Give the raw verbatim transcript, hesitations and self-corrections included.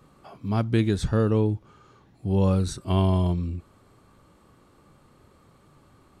my biggest hurdle was um,